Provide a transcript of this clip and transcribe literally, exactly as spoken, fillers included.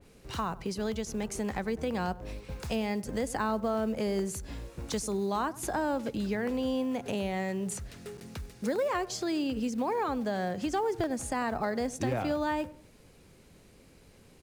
pop. He's really just mixing everything up. And this album is just lots of yearning and really actually, he's more on the, he's always been a sad artist, yeah. I feel like.